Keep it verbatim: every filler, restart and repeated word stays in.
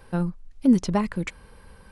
in the tobacco